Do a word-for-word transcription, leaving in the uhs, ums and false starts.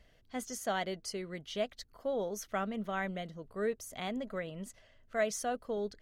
has decided to reject calls from environmental groups and the Greens for a so-called